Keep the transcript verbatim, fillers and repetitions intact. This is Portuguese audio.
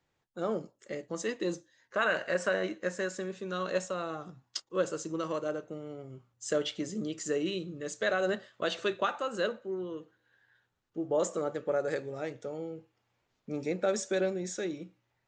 Não, é, com certeza. Cara, essa, essa semifinal, essa, ou essa segunda rodada com Celtics e Knicks aí, inesperada, né? Eu acho que foi quatro a zero pro, pro Boston na temporada regular, então ninguém tava esperando isso aí.